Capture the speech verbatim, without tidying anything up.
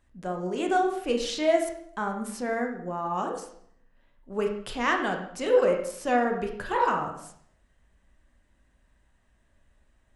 The little fish's answer was, "We cannot do it, sir, because..."